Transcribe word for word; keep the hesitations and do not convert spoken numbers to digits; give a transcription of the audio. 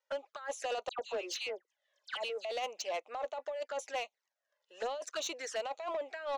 Pass जालो तो खंयची आनी वेल्यान झेत मारता पळय कसलें लज कशी दिसना काय म्हणटा हांव.